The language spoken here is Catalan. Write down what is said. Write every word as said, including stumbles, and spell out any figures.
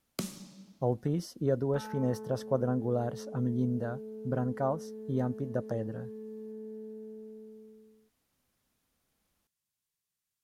Al pis hi ha dues finestres quadrangulars amb llinda, brancals i ampit de pedra.